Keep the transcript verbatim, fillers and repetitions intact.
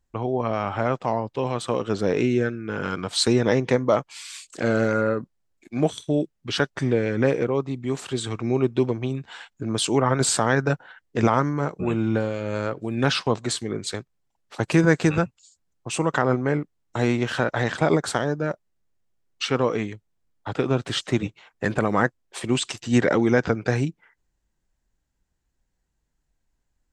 اللي هو هيتعاطاها سواء غذائيا آه، نفسيا ايا كان بقى. آه، مخه بشكل لا إرادي بيفرز هرمون الدوبامين المسؤول عن السعادة العامة مم. وال والنشوة في جسم الإنسان. فكده كده مم. حصولك على المال هيخ... هيخلق لك سعادة شرائية. هتقدر تشتري، يعني انت لو معاك فلوس كتير قوي لا تنتهي،